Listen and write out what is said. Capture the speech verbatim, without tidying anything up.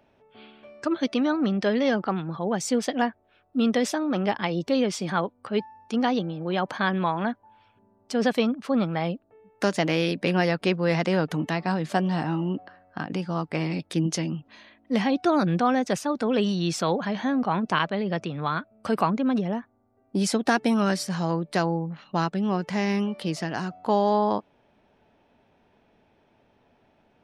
咁佢點樣面對呢個咁唔好嘅消息呢？面對生命嘅危機嘅時候，佢點解仍然會有盼望呢？ Josephine， 歡迎你。多謝你俾我有機會喺呢度同大家去分享啊呢個嘅見證。你喺多倫多咧就收到你二嫂喺香港打俾你嘅電話，佢講啲乜嘢呢？二嫂打俾我嘅時候就話俾我聽，其實阿哥